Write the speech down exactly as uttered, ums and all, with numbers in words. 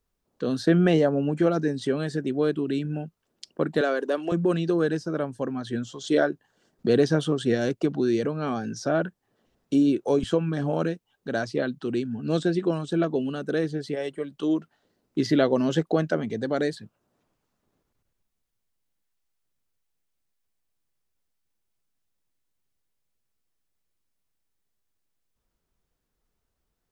Entonces me llamó mucho la atención ese tipo de turismo, porque la verdad es muy bonito ver esa transformación social, ver esas sociedades que pudieron avanzar y hoy son mejores gracias al turismo. No sé si conoces la Comuna trece, si has hecho el tour, y si la conoces, cuéntame, ¿qué te parece?